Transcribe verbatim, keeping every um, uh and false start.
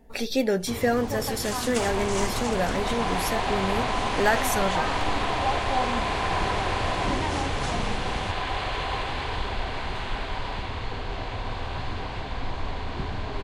Impliqué dans différentes associations et organisations de la région de Saconnex-Lac-Saint-Jean.